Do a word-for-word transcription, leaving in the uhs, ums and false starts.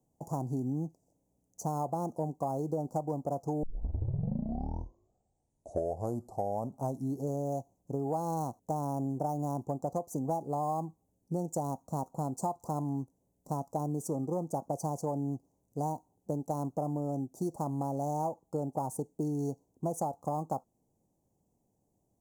ถ่านหินชาวบ้านอมก๋อยเดินขบวนประท้วงขอให้ถอน ไอ อี เอ หรือว่าการรายงานผลกระทบสิ่งแวดล้อมเนื่องจากขาดความชอบธรรมขาดการมีส่วนร่วมจากประชาชนและเป็นการประเมินที่ทำมาแล้วเกินกว่าสิบปีไม่สอดคล้องกับ